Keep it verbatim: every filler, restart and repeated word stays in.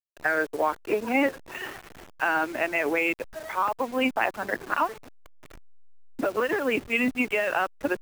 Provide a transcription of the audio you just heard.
I was walking it, um, and it weighed probably five hundred pounds. But literally, as soon as you get up to the